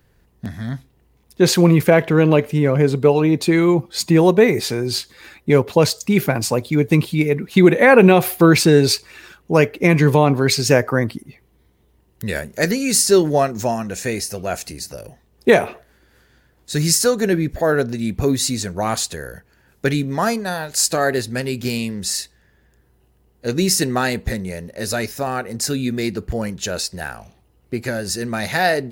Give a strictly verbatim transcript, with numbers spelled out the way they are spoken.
Mm-hmm. Just when you factor in like the, you know, his ability to steal a base is, you know, plus defense, like you would think he had, he would add enough versus like Andrew Vaughn versus Zach Greinke. Yeah, I think you still want Vaughn to face the lefties though. Yeah. So he's still going to be part of the postseason roster, but he might not start as many games, at least in my opinion, as I thought until you made the point just now. Because in my head,